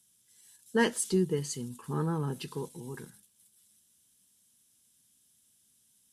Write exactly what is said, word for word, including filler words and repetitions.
Let's do this in chronological order.